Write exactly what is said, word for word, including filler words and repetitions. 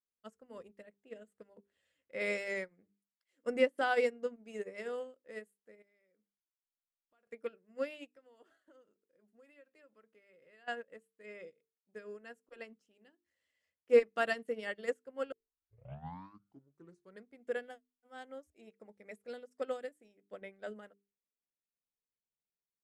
más como interactivas, como eh, un día estaba viendo un video, este, muy como muy divertido porque era este de una escuela en China que para enseñarles como lo como que les ponen pintura en las manos y como que mezclan los colores y ponen las manos